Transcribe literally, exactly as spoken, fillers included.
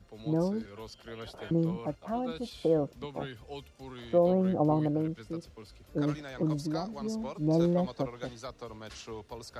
pomocy, rozkrywać territorium, dać dobry odpór i dobrej reprezentacji Polski. Karolina Jankowska, OneSport, promotor, organizator meczu Polska